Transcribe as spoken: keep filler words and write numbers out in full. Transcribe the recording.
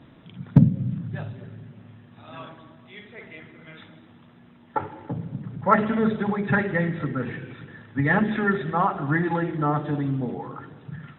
Yes. Um, do you take game submissions? The question is, do we take game submissions? The answer is not really, not anymore.